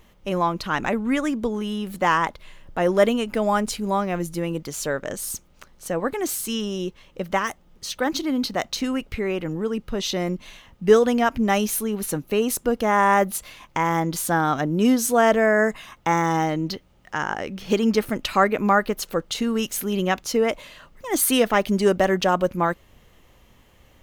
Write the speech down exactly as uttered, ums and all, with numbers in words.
a long time. I really believe that by letting it go on too long, I was doing a disservice. So we're going to see if that, scrunching it into that two-week period and really pushing, building up nicely with some Facebook ads and some a newsletter and uh, hitting different target markets for two weeks leading up to it. We're going to see if I can do a better job with marketing.